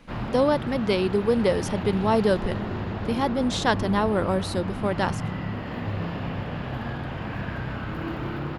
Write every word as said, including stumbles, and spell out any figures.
Though at midday the windows had been wide open, they had been shut an hour or so before dusk.